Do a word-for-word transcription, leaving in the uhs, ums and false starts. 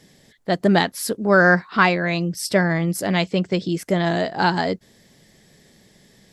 that the Mets were hiring Stearns, and I think that he's going to uh,